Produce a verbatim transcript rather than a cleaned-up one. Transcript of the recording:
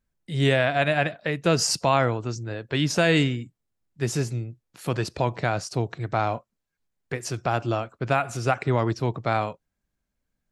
Yeah, and it, and it, it does spiral, doesn't it? But you say this isn't for this podcast talking about bits of bad luck, but that's exactly why we talk about